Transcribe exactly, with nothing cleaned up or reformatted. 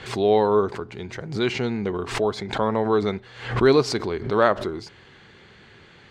floor for in transition. They were forcing turnovers, and realistically, the Raptors,